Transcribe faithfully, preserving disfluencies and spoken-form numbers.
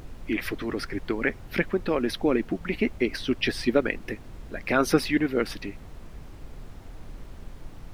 Il futuro scrittore frequentò le scuole pubbliche e, successivamente, la Kansas University.